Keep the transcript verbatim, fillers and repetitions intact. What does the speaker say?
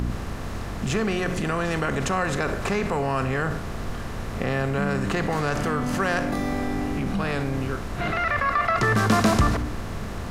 Jimmy, if you know anything about guitar, he's got a capo on here, and uh, the capo on that third fret, you playing your